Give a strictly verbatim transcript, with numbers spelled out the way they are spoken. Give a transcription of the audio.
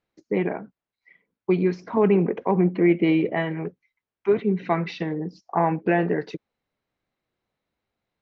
data. We use coding with Open three D and built-in functions on Blender to